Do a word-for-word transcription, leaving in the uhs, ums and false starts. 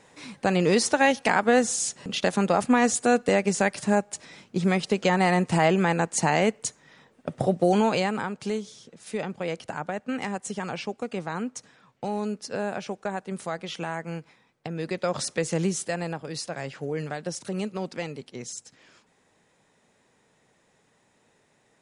Dann in Österreich gab es Stefan Dorfmeister, der gesagt hat, ich möchte gerne einen Teil meiner Zeit pro bono ehrenamtlich für ein Projekt arbeiten. Er hat sich an Ashoka gewandt und äh, Ashoka hat ihm vorgeschlagen, er möge doch Spezialisten nach Österreich holen, weil das dringend notwendig ist.